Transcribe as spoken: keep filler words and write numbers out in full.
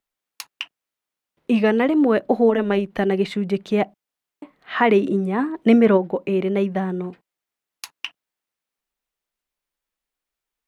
Igana rĩmwe ũhũre maita na gĩcunjĩ kĩa harĩ inya nĩ mĩrongo ĩrĩ na ithano.